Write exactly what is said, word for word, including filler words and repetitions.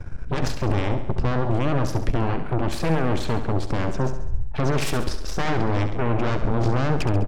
Yesterday, the planet Venus appeared under similar circumstances as a ship's side light or a Japanese lantern.